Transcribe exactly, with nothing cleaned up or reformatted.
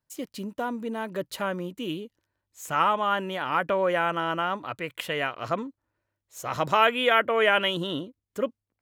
अस्य चिन्तां विना गच्छामीति सामान्यआटोयानानाम् अपेक्षया अहं सहभागिआटोयानैः तृप्तः अस्मि।